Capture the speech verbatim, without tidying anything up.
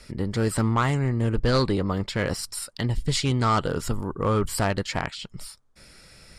and enjoys a minor notability among tourists and aficionados of roadside attractions.